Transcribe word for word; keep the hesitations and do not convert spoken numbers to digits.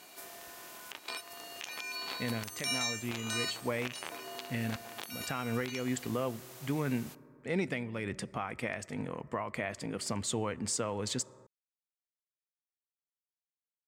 in a technology-enriched way. And my time in radio, used to love doing anything related to podcasting or broadcasting of some sort. And so it's just